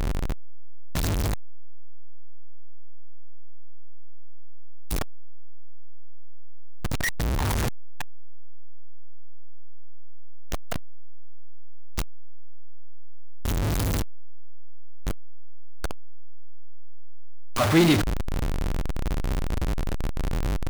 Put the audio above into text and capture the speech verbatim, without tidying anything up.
Ma quindi